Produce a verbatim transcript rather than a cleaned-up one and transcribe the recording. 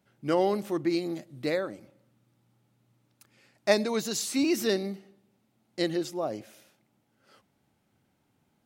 known for being daring. And there was a season in his life